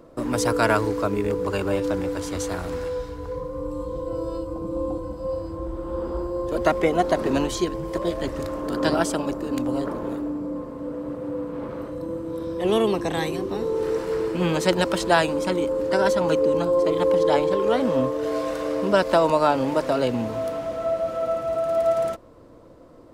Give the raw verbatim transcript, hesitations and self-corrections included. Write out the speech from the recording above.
Masa karahu kami bagai-bagai kami kasih sama. So tapi na tapi manusia tapi itu total asang itu bagai. Loro makaraya pa. Hmm, sa napas daing sali taga asang itu na sa napas daing sali lain mo. Mbata tao makano, mbata lain mo.